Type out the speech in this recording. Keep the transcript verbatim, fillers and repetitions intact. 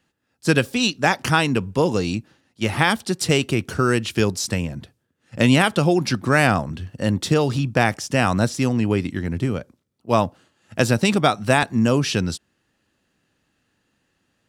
To defeat that kind of bully, you have to take a courage-filled stand. And you have to hold your ground until he backs down. That's the only way that you're going to do it. Well, as I think about that notion, this